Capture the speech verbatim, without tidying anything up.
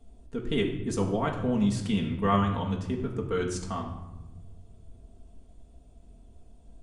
The pip is a white horny skin growing on the tip of the bird's tongue.